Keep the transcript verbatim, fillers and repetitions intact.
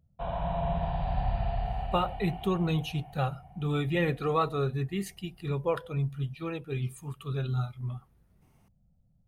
Pa e torna in città, dove viene trovato dai tedeschi che lo portano in prigione per il furto dell'arma.